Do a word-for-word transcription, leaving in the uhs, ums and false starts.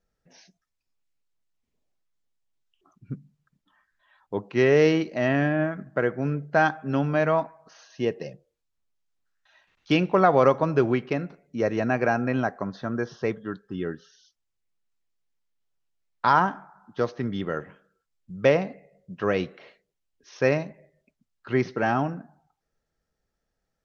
Ok, eh, pregunta número siete. ¿Quién colaboró con The Weeknd y Ariana Grande en la canción de Save Your Tears? A. Justin Bieber. B. Drake. C. Chris Brown.